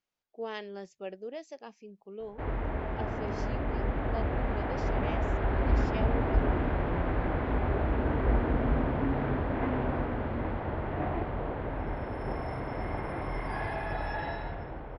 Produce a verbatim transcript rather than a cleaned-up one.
Quan les verdures agafin color, afegiu-hi la pulpa de xerès i deixeu-ho madurar.